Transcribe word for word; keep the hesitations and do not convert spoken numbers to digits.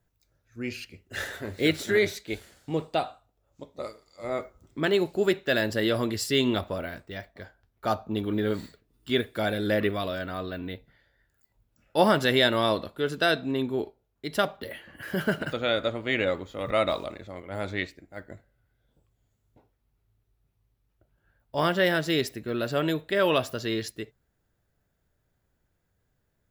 Riski. It's risky, mutta, mutta uh, mä niinku kuvittelen sen johonkin Singaporeen, tiedätkö? Kat, niinku niiden kirkkaiden ledivalojen alle, niin onhan se hieno auto. Kyllä se täytyy niinku, it's up there. Mutta se, tässä on video, kun se on radalla, niin se on kyllä ihan siistin näköinen. Onhan se ihan siisti kyllä, se on niinku keulasta siisti.